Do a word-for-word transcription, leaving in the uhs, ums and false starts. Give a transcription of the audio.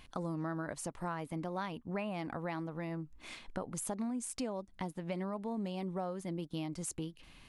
A low murmur of surprise and delight ran around the room, but was suddenly stilled as the venerable man rose and began to speak.